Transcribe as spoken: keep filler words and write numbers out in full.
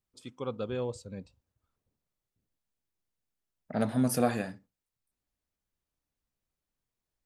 في الكرة الذهبية هو السنة دي. على محمد صلاح يعني.